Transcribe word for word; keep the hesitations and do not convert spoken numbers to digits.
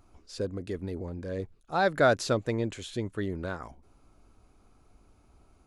said McGivney one day. "I've got something interesting for you now."